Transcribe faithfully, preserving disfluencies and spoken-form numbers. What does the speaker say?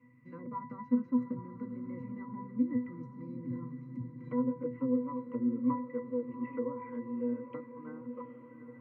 أربعة عشر شخصا من ضمن اللاجئين هم من التونسيين. هذا الحوار أفضل المركب في شواحن